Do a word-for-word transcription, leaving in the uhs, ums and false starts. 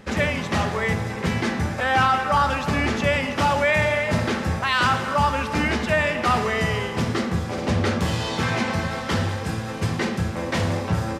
Change my way. I promise to change my way. I promise to change my way.